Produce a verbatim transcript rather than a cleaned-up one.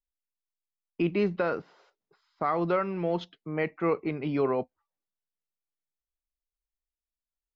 It is the southernmost metro in Europe.